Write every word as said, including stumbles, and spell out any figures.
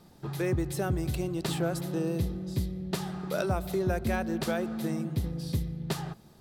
Well, baby, tell me, can you trust this? Well, I feel like I did right things.